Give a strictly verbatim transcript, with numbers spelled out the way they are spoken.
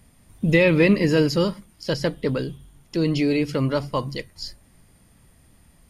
Their wing is also susceptible to injury from rough objects.